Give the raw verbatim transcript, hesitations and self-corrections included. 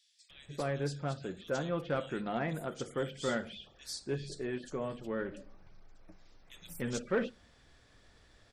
By this passage, Daniel chapter nine at the first verse. This is God's word. In the first